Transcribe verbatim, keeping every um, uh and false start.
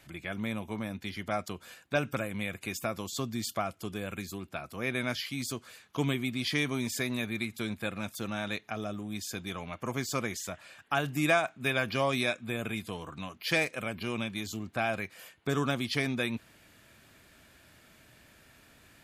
almeno come anticipato dal Premier, che è stato soddisfatto del risultato. Elena Sciso, come vi dicevo, insegna diritto internazionale alla LUISS di Roma. Professoressa, al di là della gioia del ritorno, c'è ragione di esultare per una vicenda in